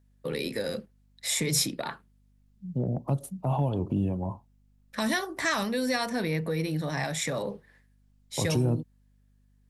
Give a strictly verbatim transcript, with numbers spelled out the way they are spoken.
有了一个学期吧。哦，啊，他后来有毕业吗？好像他好像就是要特别规定说还要修哦，修，就是要